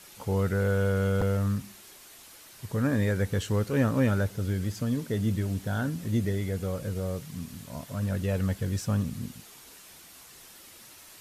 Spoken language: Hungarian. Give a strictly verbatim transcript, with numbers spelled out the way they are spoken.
akkor, akkor nagyon érdekes volt, olyan, olyan lett az ő viszonyuk egy idő után, egy ideig ez a, ez a, a anya-gyermeke viszony